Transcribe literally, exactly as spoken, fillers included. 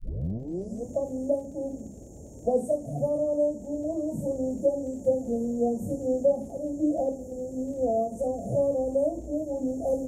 وسخر لكم الفلك لتجري في البحر بأمره وسخر لكم الأنهار